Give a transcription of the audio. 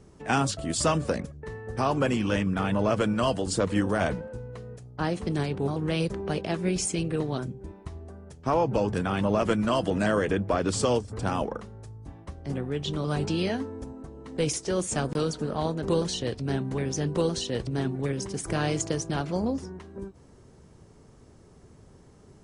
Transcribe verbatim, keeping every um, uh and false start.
Ask you something. How many lame nine eleven novels have you read? I've been eyeball raped by every single one. How about a nine eleven novel narrated by the South Tower? An original idea? They still sell those with all the bullshit memoirs and bullshit memoirs disguised as novels?